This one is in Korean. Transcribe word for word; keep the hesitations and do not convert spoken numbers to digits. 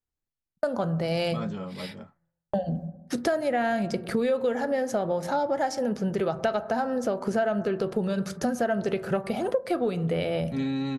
하는 건데, 맞아, 맞아. 부탄이랑 이제 교역을 하면서 뭐 사업을 하시는 분들이 왔다 갔다 하면서 그 사람들도 보면 부탄 사람들이 그렇게 행복해 보인대. 음,